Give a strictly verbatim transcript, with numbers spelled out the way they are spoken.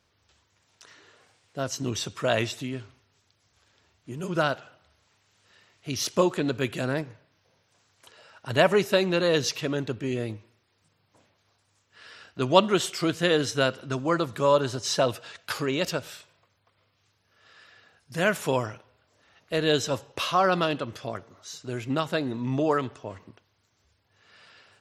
That's no surprise to you. You know that. He spoke in the beginning, and everything that is came into being. The wondrous truth is that the Word of God is itself creative. Therefore, it is of paramount importance. There's nothing more important